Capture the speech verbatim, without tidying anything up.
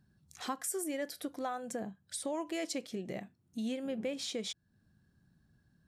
Haksız yere tutuklandı, sorguya çekildi. yirmi beş yaş